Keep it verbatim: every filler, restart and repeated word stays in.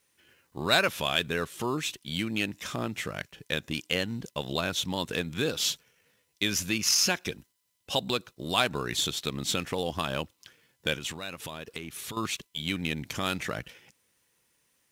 ratified their first union contract at the end of last month, and this is the second public library system in Central Ohio that has ratified a first union contract.